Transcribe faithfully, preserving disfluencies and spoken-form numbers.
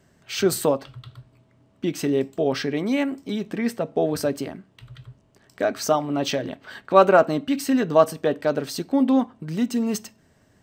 шестьсот пикселей по ширине и триста по высоте, как в самом начале. Квадратные пиксели, двадцать пять кадров в секунду, длительность